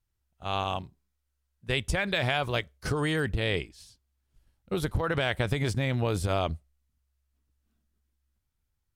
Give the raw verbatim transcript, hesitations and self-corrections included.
um, they tend to have like career days. There was a quarterback, I think his name was, um,